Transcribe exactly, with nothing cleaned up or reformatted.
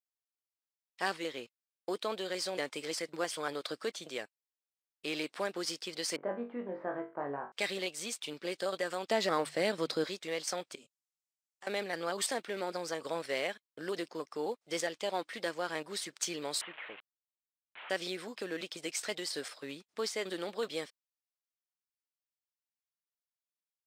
Avéré. Autant de raisons d'intégrer cette boisson à notre quotidien. Et les points positifs de cette habitude ne s'arrêtent pas là, car il existe une pléthore d'avantages à en faire votre rituel santé. À même la noix ou simplement dans un grand verre, l'eau de coco, désaltère en plus d'avoir un goût subtilement sucré. Saviez-vous que le liquide extrait de ce fruit possède de nombreux bienfaits?